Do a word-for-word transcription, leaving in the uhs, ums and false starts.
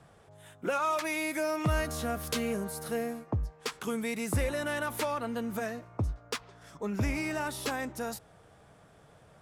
Blau wie Gemeinschaft, die uns trägt, grün wie die Seele in einer fordernden Welt und lila scheint das